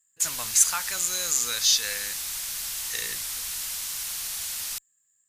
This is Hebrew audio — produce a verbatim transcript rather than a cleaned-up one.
בעצם במשחק הזה זה ש...